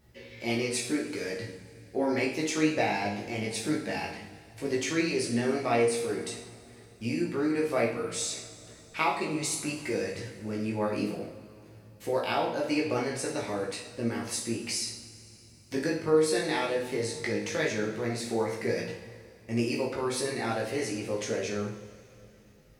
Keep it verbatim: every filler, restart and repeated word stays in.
and its fruit good, or make the tree bad and its fruit bad. For the tree is known by its fruit. You brood of vipers, how can you speak good when you are evil? For out of the abundance of the heart the mouth speaks. The good person out of his good treasure brings forth good, and the evil person out of his evil treasure